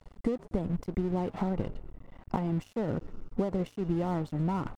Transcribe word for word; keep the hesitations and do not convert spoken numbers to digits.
Good thing to be light-hearted, I am sure, whether she be ours or not.